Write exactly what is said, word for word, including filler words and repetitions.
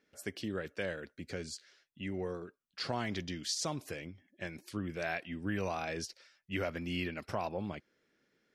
That's the key right there, because you were trying to do something, and through that you realized you have a need and a problem. Like